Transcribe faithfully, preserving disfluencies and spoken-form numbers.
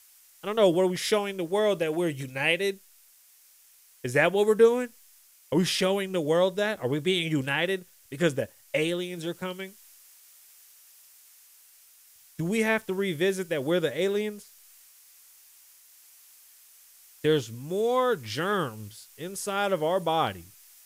I don't know. What are we showing the world, that we're united? Is that what we're doing? Are we showing the world that? Are we being united because the aliens are coming? Do we have to revisit that we're the aliens? There's more germs inside of our body